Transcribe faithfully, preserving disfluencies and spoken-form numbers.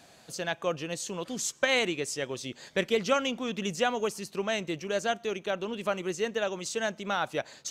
se ne accorge nessuno, tu speri che sia così, perché il giorno in cui utilizziamo questi strumenti e Giulia Sarto e Riccardo Nuti fanno i presidenti della Commissione antimafia